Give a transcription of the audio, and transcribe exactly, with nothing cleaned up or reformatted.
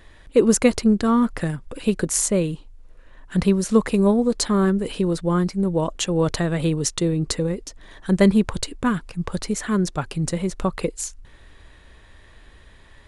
It was getting darker, but he could see, and he was looking all the time that he was winding the watch or whatever he was doing to it, and then he put it back and put his hands back into his pockets.